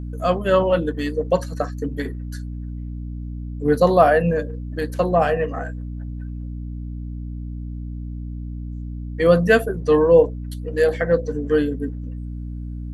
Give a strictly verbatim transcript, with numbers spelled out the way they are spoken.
أبويا هو اللي بيظبطها تحت البيت، وبيطلع عيني بيطلع عيني معاه. بيوديها في الضرورات اللي هي الحاجة الضرورية جدا.